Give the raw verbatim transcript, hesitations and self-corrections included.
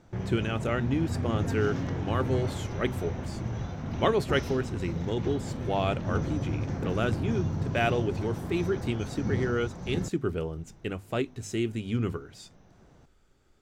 To announce our new sponsor, Marvel Strike Force. Marvel Strike Force is a mobile squad R P G that allows you to battle with your favorite team of superheroes and supervillains in a fight to save the universe.